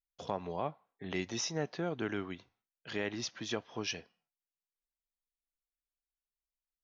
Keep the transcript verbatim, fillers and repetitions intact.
trois mois, les dessinateurs de Loewy réalisent plusieurs projets.